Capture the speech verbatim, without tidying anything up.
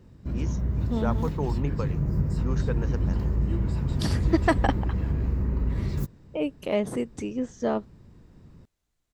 चीज जो आपको तोड़नी पड़ी यूज करने से पहले। एक ऐसी चीज जो आप